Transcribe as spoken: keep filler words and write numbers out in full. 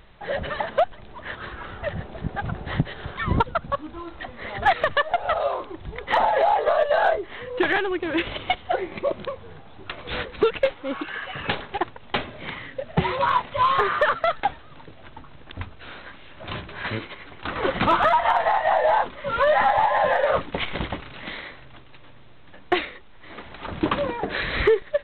Turn around and look at me. Look at me.